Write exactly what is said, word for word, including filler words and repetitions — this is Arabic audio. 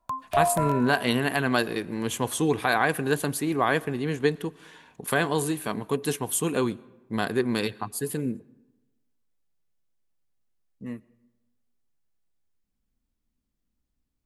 حاسس ان لا يعني انا انا ما- مش مفصول، ح- عارف ان ده تمثيل وعارف ان دي مش بنته، وفاهم قصدي، فما كنتش مفصول قوي. ما قدر- ما- حسيت ان. مم.